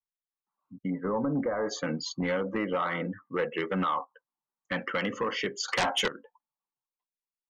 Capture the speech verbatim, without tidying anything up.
The Roman garrisons near the Rhine were driven out, and twenty-four ships captured.